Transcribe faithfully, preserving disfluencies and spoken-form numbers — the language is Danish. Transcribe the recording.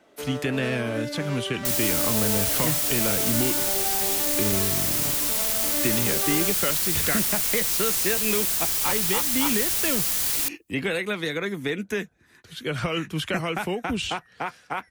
Fordi den er, så kan man selv vurdere, om man er for ja. eller imod øh, denne her. Det er ikke første gang. Jeg sidder og ser den nu. Ej, vent lige lidt, du. Jeg kan da ikke lade være. Jeg kan da ikke vente. Du skal holde, du skal holde fokus.